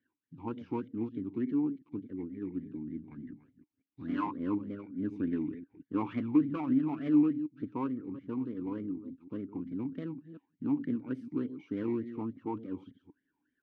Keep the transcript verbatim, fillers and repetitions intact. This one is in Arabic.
نحط شوية نقطة بكريتون تكون أبوغيرو جدا للفوليوم ويبدأ يصلون يحبون بقى نوع ألود قطار الأوبشن بإبغاني وقطار الكونتيننتال ممكن أصل شاوة فرانكفورت أو